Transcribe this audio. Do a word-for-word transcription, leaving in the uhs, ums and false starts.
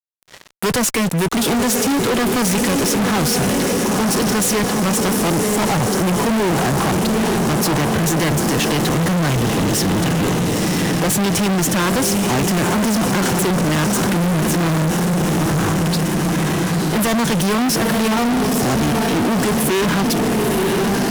Wird das Geld wirklich investiert oder versickert es im Haushalt? Uns interessiert, was davon vor Ort in den Kommunen ankommt, dazu der Präsident der Städte- und Gemeindebundesinterview. Das sind die Themen des Tages, heute an diesem achtzehnten März In seiner Regierungserklärung vor dem E U-Gipfel hat